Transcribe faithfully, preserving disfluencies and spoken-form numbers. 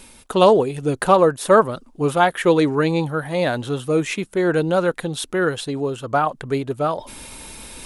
Chloe, the colored servant, was actually wringing her hands as though she feared another conspiracy was about to be developed.